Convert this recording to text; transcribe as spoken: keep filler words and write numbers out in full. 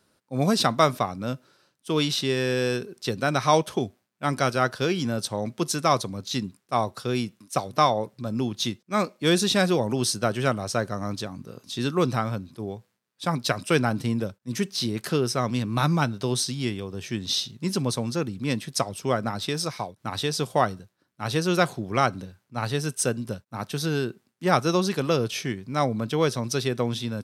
我们会想办法呢做一些简单的 how to， 让大家可以呢从不知道怎么进到可以找到门路进。那尤其是现在是网络时代，就像拉塞刚刚讲的，其实论坛很多，像讲最难听的，你去捷克上面满满的都是页游的讯息，你怎么从这里面去找出来哪些是好，哪些是坏的，哪些是在唬烂的，哪些是真的，那就是呀，这都是一个乐趣。那我们就会从这些东西呢